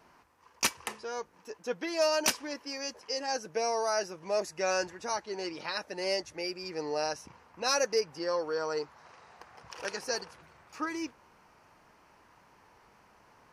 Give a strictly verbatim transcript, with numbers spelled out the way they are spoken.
So, t to be honest with you, it, it has a barrel rise of most guns. We're talking maybe half an inch, maybe even less. Not a big deal, really. Like I said, it's pretty